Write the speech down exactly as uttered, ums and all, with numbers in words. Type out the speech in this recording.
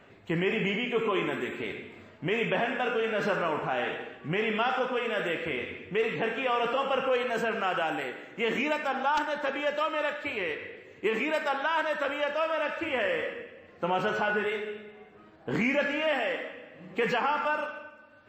कि मेरी बीवी को कोई ना देखे, मेरी बहन पर कोई नजर ना उठाए, मेरी माँ को कोई ना देखे, मेरी घर की औरतों पर कोई नजर ना डाले। ये गीरत अल्लाह ने तबीयतों में रखी है, ये गीरत अल्लाह ने तबीयतों में रखी है। तो माज़ा हाज़िरीन, गीरत ये है कि जहां पर